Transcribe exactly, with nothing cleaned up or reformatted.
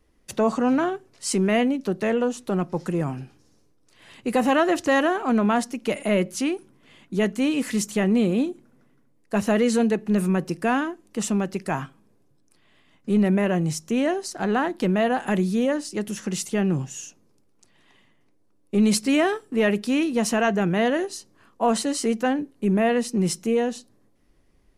Ταυτόχρονα σημαίνει το τέλος των αποκριών. Η Καθαρά Δευτέρα ονομάστηκε έτσι γιατί οι χριστιανοί καθαρίζονται πνευματικά και σωματικά. Είναι μέρα νηστείας αλλά και μέρα αργίας για τους χριστιανούς. Η νηστεία διαρκεί για σαράντα μέρες, όσες ήταν οι μέρες νηστείας